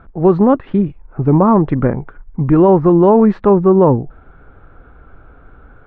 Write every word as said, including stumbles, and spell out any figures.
Was not he the mountebank, below the lowest of the low?